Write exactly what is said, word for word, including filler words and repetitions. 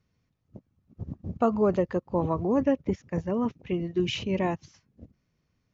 Погода какого года ты сказала в предыдущий раз?